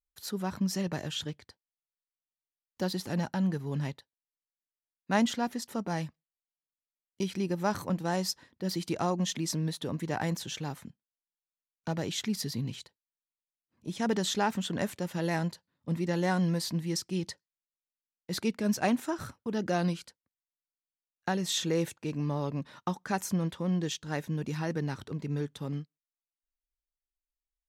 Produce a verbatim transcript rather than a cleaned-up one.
aufzuwachen selber erschrickt. Das ist eine Angewohnheit. Mein Schlaf ist vorbei. Ich liege wach und weiß, dass ich die Augen schließen müsste, um wieder einzuschlafen. Aber ich schließe sie nicht. Ich habe das Schlafen schon öfter verlernt und wieder lernen müssen, wie es geht. Es geht ganz einfach oder gar nicht. Alles schläft gegen Morgen, auch Katzen und Hunde streifen nur die halbe Nacht um die Mülltonnen.